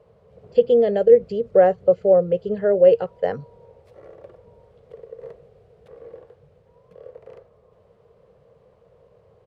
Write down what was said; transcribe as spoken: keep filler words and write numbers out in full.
taking another deep breath before making her way up them.